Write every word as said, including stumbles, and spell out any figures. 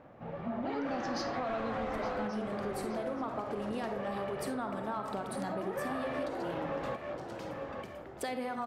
Կանգին ընտրություններում ապա կլինի արյունահեղություն ԱՄՆ ավտոարդյունաբերության և երկրի։